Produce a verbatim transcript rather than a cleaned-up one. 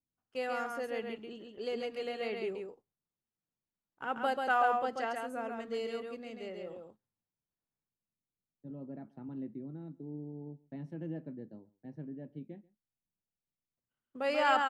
के वहां से रेडी लेने के लिए रेडी हो। आप बताओ पचास हजार में दे रहे हो कि नहीं दे रहे हो? चलो अगर आप सामान लेती हो ना तो पैंसठ हजार कर देता हूँ। पैंसठ हजार ठीक है भाई? आप